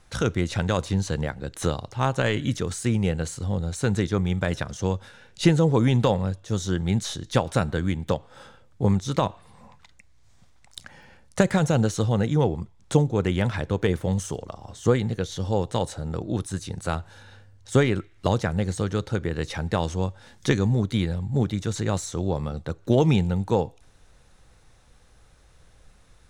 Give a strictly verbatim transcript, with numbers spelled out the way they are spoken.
特别强调精神两个字哦。他在一九四一年的时候呢，甚至也就明白讲说，新生活运动呢就是名齿教战的运动。我们知道，在抗战的时候呢，因为我们中国的沿海都被封锁了，所以那个时候造成了物资紧张。所以老蒋那个时候就特别的强调说，这个目的呢，目的就是要使我们的国民能够